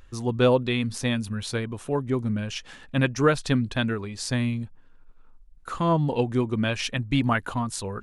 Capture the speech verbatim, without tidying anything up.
La Belle Dame Sans Mercy before Gilgamesh and addressed him tenderly, saying, "Come, O Gilgamesh, and be my consort."